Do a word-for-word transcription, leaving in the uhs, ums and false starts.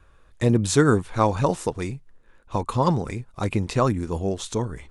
and observe how healthily, how calmly I can tell you the whole story.